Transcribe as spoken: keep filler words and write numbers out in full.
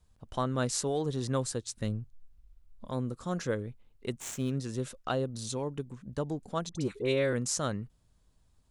Upon my soul, it is no such thing. On the contrary, it seems as if I absorbed a double quantity of air and sun.